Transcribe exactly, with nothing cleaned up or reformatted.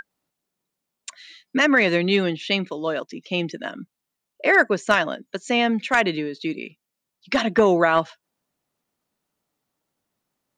Memory of their new and shameful loyalty came to them. Eric was silent, but Sam tried to do his duty. You gotta go, Ralph.